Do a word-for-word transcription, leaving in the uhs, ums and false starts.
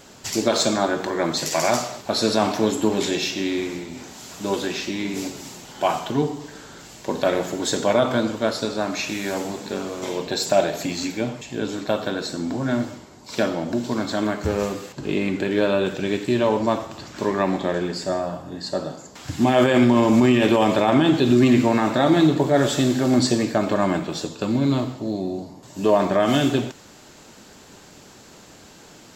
Lucarsen are program separat. Astăzi am fost douăzeci și patru. Portarea au făcut separat pentru că astăzi am și avut o testare fizică și rezultatele sunt bune. Chiar mă bucur, înseamnă că e în perioada de pregătire, a urmat programul care li s-a, li s-a dat. Mai avem mâine două antrenamente, duminică un antrenament, după care o să intrăm în semicantonament o săptămână cu două antrenamente.